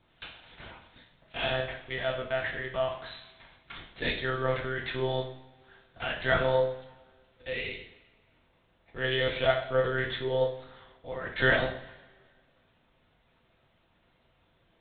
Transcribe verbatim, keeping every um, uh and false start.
And we have a battery box. Take your rotary tool and drill a Radio Shack rotary tool or a drill.